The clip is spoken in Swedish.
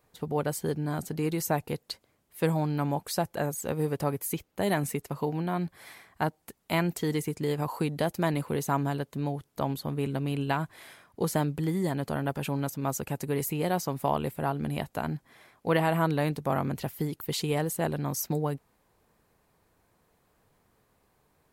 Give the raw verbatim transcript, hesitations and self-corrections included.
på båda sidorna. Så det är det ju säkert för honom också att alltså, överhuvudtaget sitta i den situationen. Att en tid i sitt liv har skyddat människor i samhället mot de som vill dem illa. Och sen bli en av de där personerna som alltså kategoriseras som farlig för allmänheten. Och det här handlar ju inte bara om en trafikförseelse eller någon små